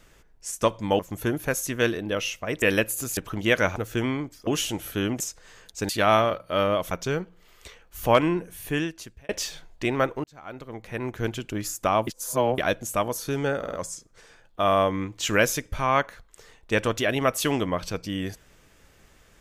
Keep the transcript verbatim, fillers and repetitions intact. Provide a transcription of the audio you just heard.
Stop Motion Filmfestival in der Schweiz. Der letzte Premiere hat Film, Ocean Films, das ein Jahr äh, auf hatte, von Phil Tippett, den man unter anderem kennen könnte durch Star Wars, die alten Star Wars Filme aus ähm, Jurassic Park, der dort die Animation gemacht hat, die